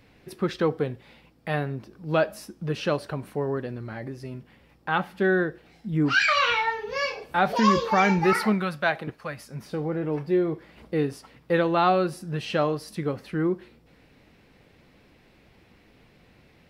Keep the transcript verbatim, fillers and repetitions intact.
It's pushed open and lets the shells come forward in the magazine. After you after you prime, this one goes back into place. And so what it'll do is it allows the shells to go through.